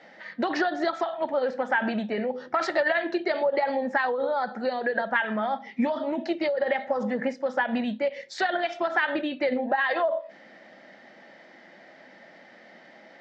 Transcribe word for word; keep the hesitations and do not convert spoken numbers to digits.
Donc, je dis, il faut que nous prenions responsabilité, nous, parce que l'un qui est modèle, nous ça rentrer en dedans Parlement, nous quitter dans des postes de responsabilité, seule responsabilité nous baillons.